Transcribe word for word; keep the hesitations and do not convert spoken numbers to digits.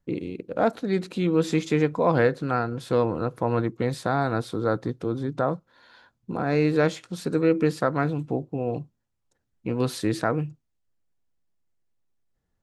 E acredito que você esteja correto na, no seu, na forma de pensar, nas suas atitudes e tal. Mas acho que você deveria pensar mais um pouco em você, sabe?